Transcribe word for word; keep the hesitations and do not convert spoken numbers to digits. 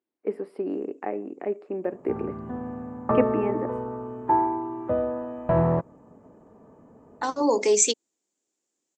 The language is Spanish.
eso sí hay, hay que invertirle. ¿Qué piensas? Oh, ok, sí.